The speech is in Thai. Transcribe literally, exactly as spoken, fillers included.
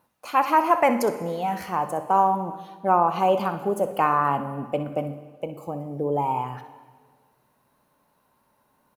ถ้า ถ้า ถ้าเป็นจุดนี้อะค่ะ จะต้องรอให้ทางผู้จัดการเป็น เป็น เป็นคนดูแล